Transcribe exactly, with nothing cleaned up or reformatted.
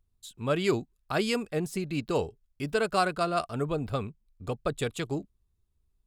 మరియు ఐఎంఎన్సిటీ తో ఇతర కారకాల అనుబంధం గొప్ప చర్చకు